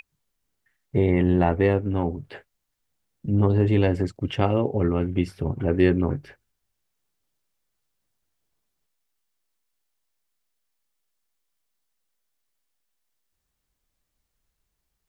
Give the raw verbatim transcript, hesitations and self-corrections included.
Eh, la Death Note. No sé si la has escuchado o lo has visto, la Death Note.